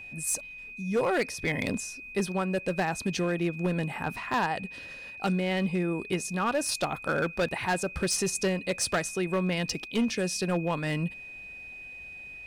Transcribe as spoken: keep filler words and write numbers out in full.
So your experience is one that the vast majority of women have had. A man who is not a stalker, but has a persistent, expressly romantic interest in a woman.